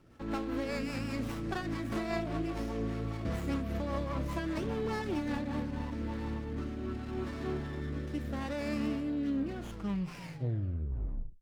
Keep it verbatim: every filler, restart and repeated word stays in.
Talvez pra dizer sem força nenhuma que farei meus canções.